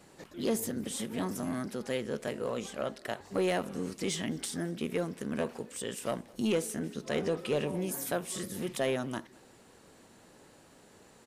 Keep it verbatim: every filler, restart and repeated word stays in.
Jestem przywiązana tutaj do tego ośrodka, bo ja w dwa tysiące dziewiątym roku przyszłam i jestem tutaj do kierownictwa przyzwyczajona.